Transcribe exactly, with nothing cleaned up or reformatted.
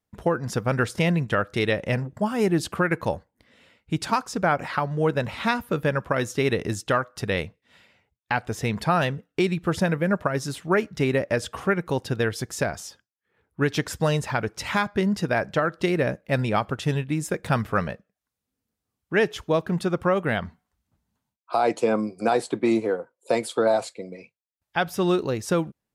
importance of understanding dark data and why it is critical. He talks about how more than half of enterprise data is dark today. At the same time, eighty percent of enterprises rate data as critical to their success. Rich explains how to tap into that dark data and the opportunities that come from it. Rich, welcome to the program. Hi, Tim. Nice to be here. Thanks for asking me. Absolutely. So